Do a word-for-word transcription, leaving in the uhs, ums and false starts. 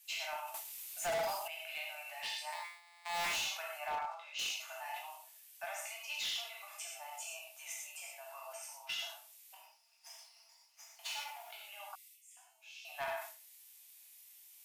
Вчера за плотной пеленой дождя, ощупанный работающим фонарем, разглядеть что-либо в темноте действительно было сложно. Нечаянно привлек сам мужчина.